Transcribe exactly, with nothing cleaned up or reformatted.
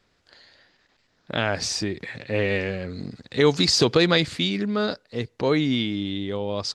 Eh sì, ehm, e ho visto prima i film e poi ho